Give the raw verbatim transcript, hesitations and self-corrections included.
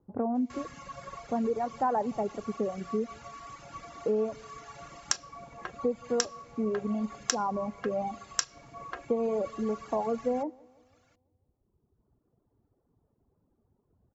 pronti, quando in realtà la vita ha i propri tempi e spesso ci dimentichiamo che se le cose